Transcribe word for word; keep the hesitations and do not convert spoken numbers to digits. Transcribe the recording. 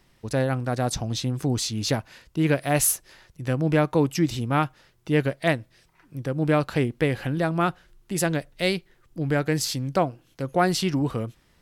我再让大家重新复习一下。第一个 S， 你的目标够具体吗？第二个 N， 你的目标可以被衡量吗？第三个 A， 目标跟行动的关系如何？